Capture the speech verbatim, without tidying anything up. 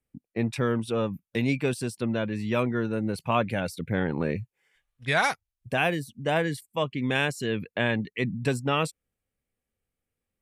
in terms of an ecosystem that is younger than this podcast, apparently. Yeah. That is that is fucking massive, and it does not